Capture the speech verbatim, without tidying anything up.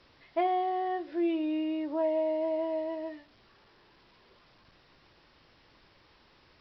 everywhere.